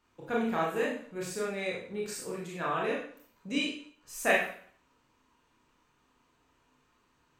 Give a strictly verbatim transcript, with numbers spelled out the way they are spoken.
o Kamikaze, versione mix originale, di Seth